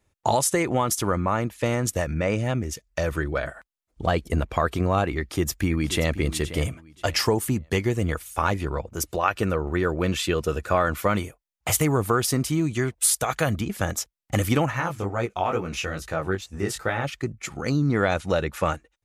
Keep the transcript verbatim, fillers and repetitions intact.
Allstate wants to remind fans that mayhem is everywhere. Like in the parking lot at your kid's Pee Wee Championship game. A trophy bigger than your five-year-old is blocking the rear windshield of the car in front of you. As they reverse into you, you're stuck on defense. And if you don't have the right auto insurance coverage, this crash could drain your athletic fund.